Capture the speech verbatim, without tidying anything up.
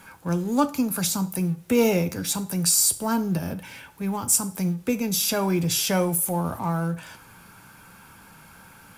We're looking for something big or something splendid. We want something big and showy to show for our